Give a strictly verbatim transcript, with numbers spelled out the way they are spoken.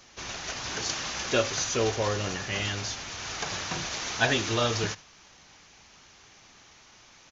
This stuff is so hard on your hands. I think gloves are